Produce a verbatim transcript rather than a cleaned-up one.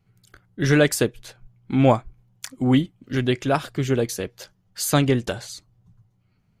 Je l'accepte, moi, oui, je déclare que je l'accepte, saint Gueltas.